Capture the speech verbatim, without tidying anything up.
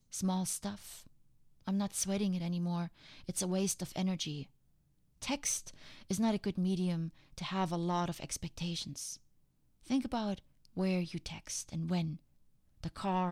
Small stuff. I'm not sweating it anymore. It's a waste of energy. Text is not a good medium to have a lot of expectations. Think about where you text and when. The car,